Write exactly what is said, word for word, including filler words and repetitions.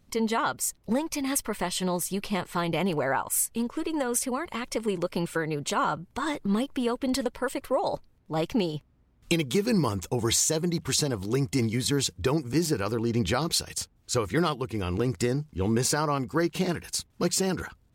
LinkedIn Jobs. LinkedIn has professionals you can't find anywhere else, including those who aren't actively looking for a new job, but might be open to the perfect role, like me. In a given month, over seventy percent of LinkedIn users don't visit other leading job sites. So if you're not looking on LinkedIn, you'll miss out on great candidates, like Sandra.